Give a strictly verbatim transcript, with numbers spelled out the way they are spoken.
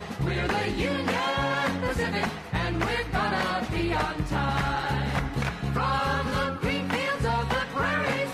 We're the Union Pacific, and we're gonna be on time. From the green fields of the prairies